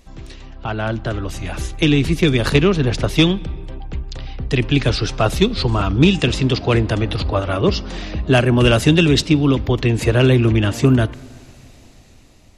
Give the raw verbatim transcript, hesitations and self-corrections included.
a la alta velocidad. El edificio de viajeros de la estación triplica su espacio, suma mil trescientos cuarenta metros cuadrados. La remodelación del vestíbulo potenciará la iluminación natural